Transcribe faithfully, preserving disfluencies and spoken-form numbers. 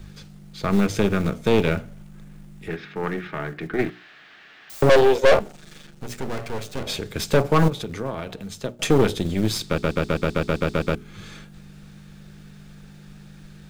So I'm going to say then that theta is forty-five degrees. How do I use that? Let's go back to our steps here, because step one was to draw it, and step two was to use